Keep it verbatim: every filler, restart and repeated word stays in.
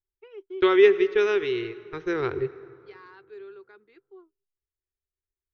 Tú habías dicho David, no se vale. Ya, pero lo cambié, pues.